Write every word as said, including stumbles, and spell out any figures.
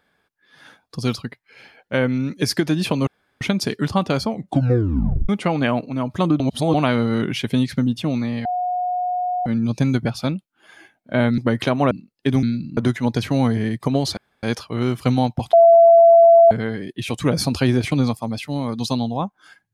tenter le truc. Euh, et ce que t'as dit sur Notion, c'est ultra intéressant. Comment nous, tu vois, on est en, on est en plein dedans. Là, euh, chez Phoenix Mobility, on est une vingtaine de personnes. Euh, bah, clairement, la... et donc la documentation et commence à être euh, vraiment important. Euh, et surtout la centralisation des informations euh, dans un endroit.